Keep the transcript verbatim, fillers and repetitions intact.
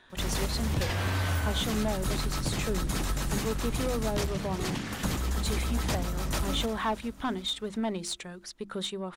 What is written here, I shall know that it is true, and will give you a robe of honour. But if you fail, I shall have you punished with many strokes, because you are